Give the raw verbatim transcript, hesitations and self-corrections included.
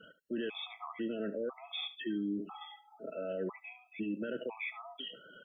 We did on an order to uh, the medical